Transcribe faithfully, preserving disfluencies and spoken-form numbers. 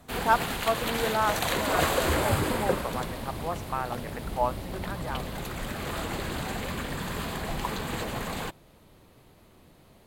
ครับเราจะมีเวลาสัมมนาหกชั่วโมงต่อวันนะครับเพราะว่าสปาเราเนี่ยเป็นคอร์สที่ค่อนข้างยาว